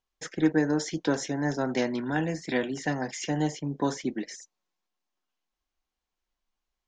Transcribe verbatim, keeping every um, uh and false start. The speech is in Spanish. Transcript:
Describe dos situaciones donde animales realizan acciones imposibles.